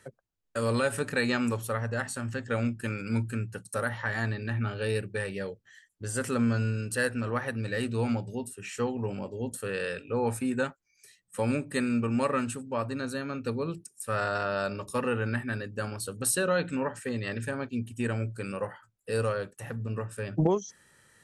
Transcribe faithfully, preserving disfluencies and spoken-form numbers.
والله فكرة جامدة بصراحة، دي أحسن فكرة ممكن ممكن تقترحها، يعني إن إحنا نغير بيها جو. بالذات لما من ساعة ما الواحد من العيد وهو مضغوط في الشغل ومضغوط في اللي هو فيه ده. فممكن بالمرة نشوف بعضينا زي ما أنت قلت، فنقرر إن إحنا نديها مصيف. بس إيه رأيك نروح فين؟ يعني في أماكن كتيرة ممكن نروح. إيه رأيك، تحب نروح فين؟ بص